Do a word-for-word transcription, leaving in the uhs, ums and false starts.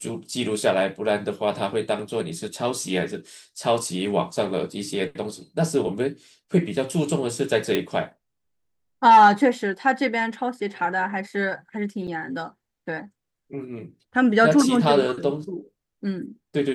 就记录下来，不然的话，他会当做你是抄袭还是抄袭网上的一些东西。但是我们会比较注重的是在这一块。啊，确实，他这边抄袭查的还是还是挺严的，对，嗯嗯，他们比较注重这个纯度，嗯，对对